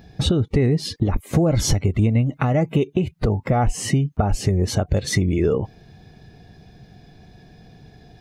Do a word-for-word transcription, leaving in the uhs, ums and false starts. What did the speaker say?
de ustedes, la fuerza que tienen hará que esto casi pase desapercibido.